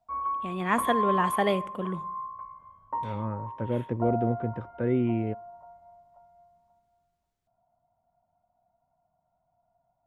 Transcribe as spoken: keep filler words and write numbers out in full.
يعني العسل والعسلات كله. اه افتكرتك برضه ممكن تختاري